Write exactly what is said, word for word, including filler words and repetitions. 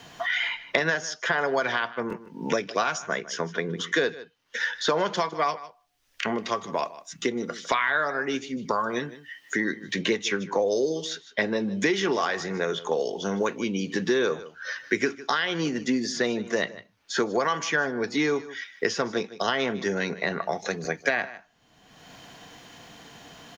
And that's kind of what happened like last night. Something was good. So I want to talk about, I'm going to talk about getting the fire underneath you burning for your, to get your goals, and then visualizing those goals and what you need to do, because I need to do the same thing. So what I'm sharing with you is something I am doing and all things like that.